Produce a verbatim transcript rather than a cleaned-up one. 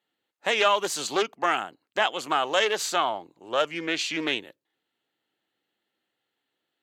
Hey y'all, this is Luke Bryan. That was my latest song, Love You, Miss You, Mean It.